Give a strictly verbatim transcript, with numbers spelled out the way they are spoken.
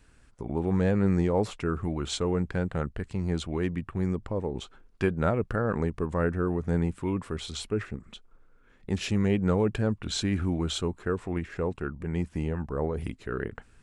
The little man in the ulster, who was so intent on picking his way between the puddles, did not apparently provide her with any food for suspicions, and she made no attempt to see who was so carefully sheltered beneath the umbrella he carried.